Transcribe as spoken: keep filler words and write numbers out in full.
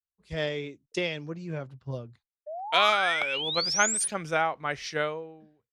Okay, Dan, what do you have to plug? Uh, well, by the time this comes out, my show